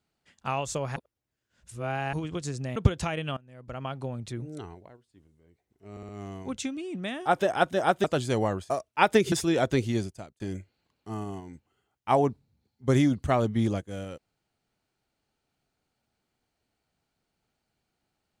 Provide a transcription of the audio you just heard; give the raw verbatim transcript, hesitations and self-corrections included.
I also have uh, who, what's his name? I'm gonna put a tight end on there, but I'm not going to. No, wide receiver big. Um, what you mean, man? I think I think I think I thought you said wide receiver. Uh, I think honestly, I think he is a top ten. Um, I would, but he would probably be like a.